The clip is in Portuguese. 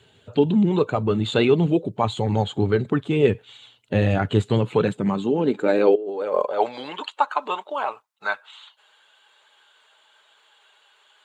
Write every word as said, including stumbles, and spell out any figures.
todo mundo acabando. Isso aí eu não vou culpar só o nosso governo, porque é, a questão da floresta amazônica é o, é, o- é o mundo que está acabando com ela, né?